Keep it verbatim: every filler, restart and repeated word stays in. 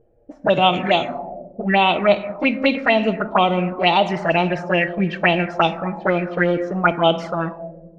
But um, yeah, we're, we're big, big fans of Picard, and yeah, as you said, I'm just a huge fan of Cypher through and through. It's in my blood, so